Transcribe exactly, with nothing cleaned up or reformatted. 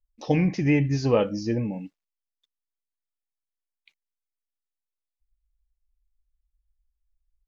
Community diye bir dizi vardı. İzledin mi onu?